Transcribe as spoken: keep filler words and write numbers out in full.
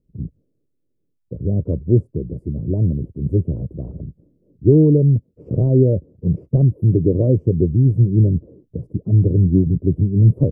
Doch Jakob wusste, dass sie noch lange nicht in Sicherheit waren. Johlen, Schreie und stampfende Geräusche bewiesen ihnen, dass die anderen Jugendlichen ihnen folgten.